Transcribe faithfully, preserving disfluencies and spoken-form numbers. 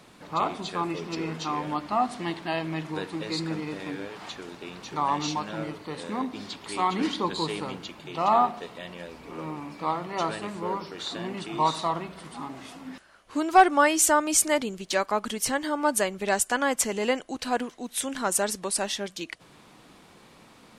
Ցուցանիշների հետ համեմատած, մենք նաև մեր գործընկերների հետ համեմատում եւ տեսնում, քսանհինգ տոկոսը դա կարելի է ասել, որ նույնիսկ բացառիկ ցուցանիշ է։ Հունվար-մայիս ամիսներին վիճակագրության համաձայն Վրաստան այցելել են ութ հարյուր ութսուն հազար զբոսաշրջիկ։